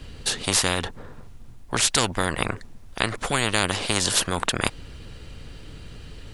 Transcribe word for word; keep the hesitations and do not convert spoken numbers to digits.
he said, were still burning, and pointed out a haze of smoke to me.